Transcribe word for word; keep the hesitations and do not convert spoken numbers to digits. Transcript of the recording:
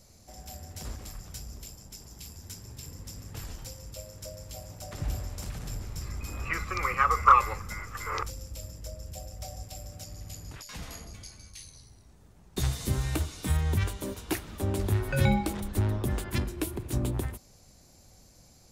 Houston, we have a problem.